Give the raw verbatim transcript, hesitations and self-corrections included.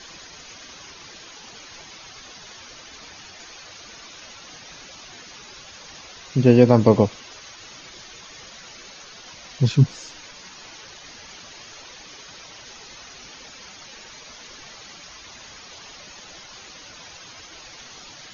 Yo, yo tampoco. Eso.